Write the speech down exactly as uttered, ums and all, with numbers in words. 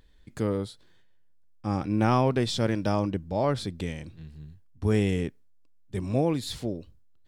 because uh, now they're shutting down the bars again, mm-hmm. but the mall is full.